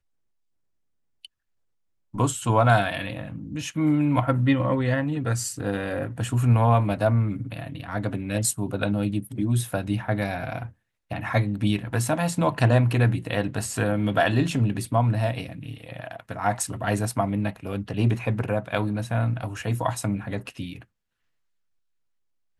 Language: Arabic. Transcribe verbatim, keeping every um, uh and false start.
بص، هو انا يعني مش من محبينه قوي يعني، بس آه، بشوف ان هو ما دام يعني عجب الناس وبدأ ان هو يجيب فيوز، فدي حاجه يعني حاجه كبيره. بس انا بحس ان هو كلام كده بيتقال، بس آه، ما بقللش من اللي بيسمعه نهائي يعني. آه، بالعكس، ببقى عايز اسمع منك لو انت ليه بتحب الراب قوي مثلا، او شايفه احسن من حاجات كتير.